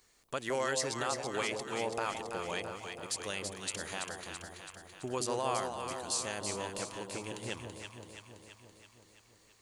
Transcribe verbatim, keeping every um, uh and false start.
But yours is not the way to go about it, boy, exclaimed Mister Hammerton, who was alarmed because Samuel kept looking at him.